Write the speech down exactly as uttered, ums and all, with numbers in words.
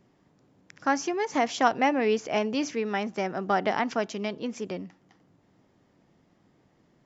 consumers have short memories and this reminds them about the unfortunate incident